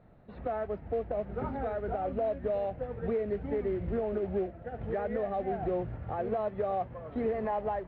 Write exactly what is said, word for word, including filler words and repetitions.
Subscribers, four thousand subscribers. I love y'all. We in the city. We on the route. Y'all know how we do. I love y'all. Keep hitting that like.